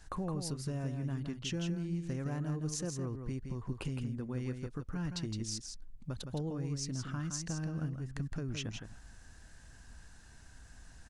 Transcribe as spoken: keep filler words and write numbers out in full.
course of their united journey, they ran over several people who came in the way of the proprieties, but always in a high style and with composure.